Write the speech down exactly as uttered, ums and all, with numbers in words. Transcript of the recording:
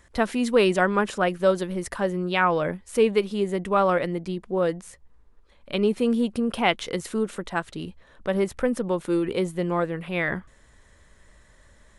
Tuffy's ways are much like those of his cousin Yowler, save that he is a dweller in the deep woods. Anything he can catch is food for Tufty, but his principal food is the northern hare.